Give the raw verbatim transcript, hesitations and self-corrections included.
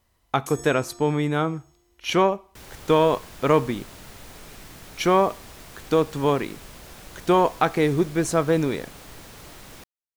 ako teraz spomínam, čo kto robí, čo kto tvorí, kto akej hudbe sa venuje.